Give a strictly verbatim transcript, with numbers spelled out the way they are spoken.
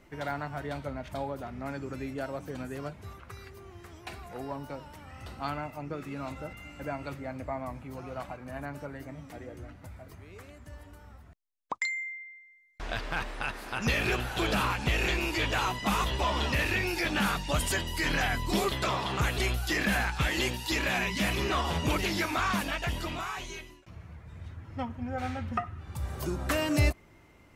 කරාන හරි අංකල් නැත්නම් ඔක දන්නවනේ දුරදී ගියාට පස්සේ වෙන දේවල්. ඔව් අංකල්. ආන අංකල් තියෙනවා අංකල්. හැබැයි අංකල් කියන්න එපා මම කිව්වා කියලා හරි නෑ නේ අංකල් ඒකනේ. හරි හරි අංකල්. நெருப்புடா நெருங்குடா பாப்போம் நெருங்குனா பொசுக்கிற கூட்டம் அடிக்கிற அழிக்கிற எண்ணம் முடியுமா நடக்குமா